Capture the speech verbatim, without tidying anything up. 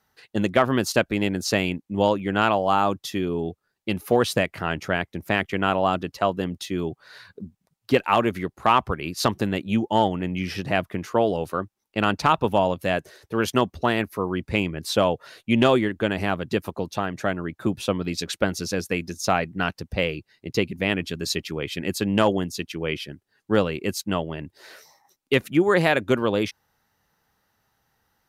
and the government stepping in and saying, well, you're not allowed to enforce that contract. In fact, you're not allowed to tell them to get out of your property, something that you own and you should have control over. And on top of all of that, there is no plan for repayment. So you know you're going to have a difficult time trying to recoup some of these expenses as they decide not to pay and take advantage of the situation. It's a no-win situation. Really, it's no-win. If you were had a good relationship,